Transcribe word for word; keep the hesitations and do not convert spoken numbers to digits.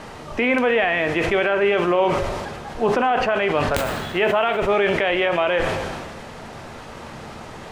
तीन बजे आए हैं, जिसकी वजह से ये व्लॉग उतना अच्छा नहीं बन सका। ये सारा कसूर इनका है, ये हमारे